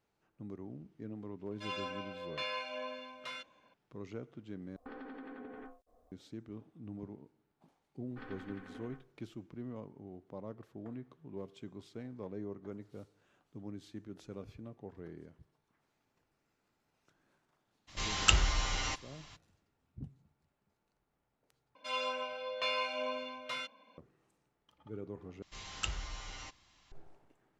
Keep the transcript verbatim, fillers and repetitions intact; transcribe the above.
número um e número dois de dois mil e dezoito. Projeto de emenda do município número um de dois mil e dezoito, que suprime o parágrafo único do artigo cem da Lei Orgânica do município de Serafina Correia. Vereador Rogério.